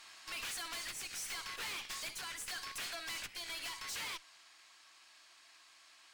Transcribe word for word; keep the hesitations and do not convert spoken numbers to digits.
Make some of the chicks step back. They try to step to the max, then they got trapped.